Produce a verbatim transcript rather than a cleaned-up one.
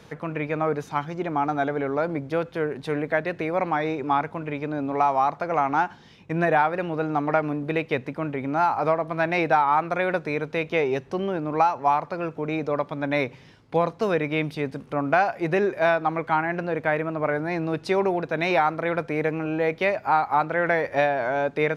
കൊണ്ടിരിക്കുന്ന ഒരു സാഹചര്യമാണ് നിലവിലുള്ളത്. മിഗ്ജോ ചുഴലിക്കാറ്റ് തീവ്രമായി മാറിക്കൊണ്ടിരിക്കുന്നു എന്നുള്ള വാർത്തകളാണ് ഇന്ന് രാവിലെ മുതൽ നമ്മുടെ മുൻപിലേക്ക് എത്തിക്കൊണ്ടിരിക്കുന്നത്. അതോടൊപ്പം തന്നെ ഇത് ആന്ധ്രയുടെ തീരത്തേക്ക് എത്തുന്നു എന്നുള്ള വാർത്തകൾ കൂടി ഇതോടൊപ്പം തന്നെ പുറത്തു വരികയും ചെയ്തിട്ടുണ്ട്. ഇതിൽ നമ്മൾ കാണേണ്ടുന്ന ഒരു കാര്യമെന്ന് പറയുന്നത് ഇന്ന് ഉച്ചയോടുകൂടി തന്നെ ഈ ആന്ധ്രയുടെ തീരങ്ങളിലേക്ക് ആന്ധ്രയുടെ തീര